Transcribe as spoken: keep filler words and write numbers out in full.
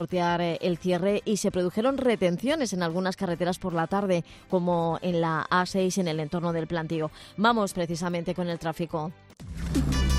sortear el cierre y se produjeron retenciones en algunas carreteras por la tarde, como en la A seis en el entorno del Plantío. Vamos precisamente con el tráfico.